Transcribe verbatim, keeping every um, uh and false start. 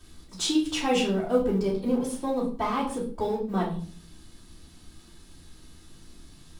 The chief treasurer opened it, and it was full of bags of gold money.